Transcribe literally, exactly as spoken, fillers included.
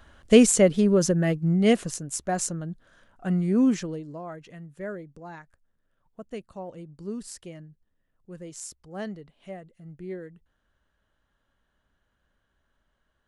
They said he was a magnificent specimen, unusually large and very black, what they call a blue skin, with a splendid head and beard.